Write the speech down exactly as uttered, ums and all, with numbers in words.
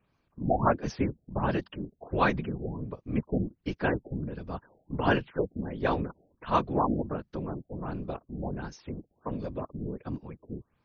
ꯃꯍꯥꯛ ꯑꯁꯤ ꯚꯥꯔꯠꯀꯤ ꯈ꯭ꯋꯥꯏꯗꯒꯤ ꯋꯥꯡꯕ ꯃꯤꯀꯨꯝ ꯏꯀꯥꯏ ꯈꯨꯝꯅꯔꯕ ꯚꯥꯔꯠ ꯔꯠꯅ ꯌꯥꯎꯅ ꯊꯥꯛ ꯋꯥꯡꯂꯕ ꯇꯣꯉꯥꯟ ꯇꯣꯉꯥꯟꯕ ꯃꯅꯥꯁꯤꯡ ꯐꯪꯂꯕ ꯃꯤꯑꯣꯏ ꯑꯃ ꯑꯣꯏꯈꯤ꯫